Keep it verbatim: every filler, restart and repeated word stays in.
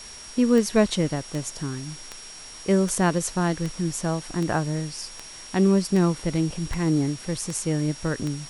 He was wretched at this time, ill-satisfied with himself and others, and was no fitting companion for Cecilia Burton.